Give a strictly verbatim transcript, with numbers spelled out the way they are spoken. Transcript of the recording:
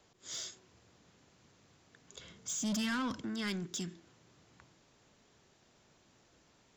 сериал няньки